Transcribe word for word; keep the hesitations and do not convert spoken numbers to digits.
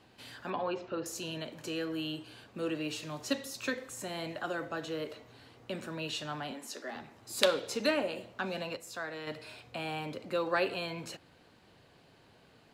I'm always posting daily motivational tips, tricks, and other budget information on my Instagram. So today I'm gonna get started and go right into